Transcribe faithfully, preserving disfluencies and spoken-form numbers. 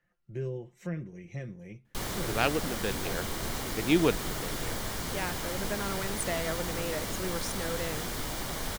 Bill Friendly Henley. Because I wouldn't have been here, and you wouldn't have been here. Yeah, if it would have been on a Wednesday, I wouldn't have made it, because we were snowed in.